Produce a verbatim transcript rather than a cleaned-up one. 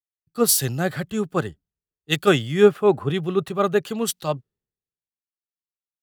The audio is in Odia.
ଏକ ସେନା ଘାଟି ଉପରେ ଏକ ୟୁ ଏଫ୍ ଓ ଘୂରି ବୁଲୁଥିବାର ଦେଖି ମୁଁ ସ୍ତ